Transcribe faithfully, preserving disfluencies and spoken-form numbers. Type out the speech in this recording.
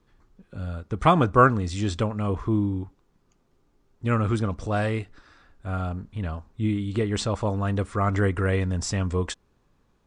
uh, the problem with Burnley is you just don't know who, you don't know who's going to play. Um, you know, you, you get yourself all lined up for Andre Gray and then Sam Vokes.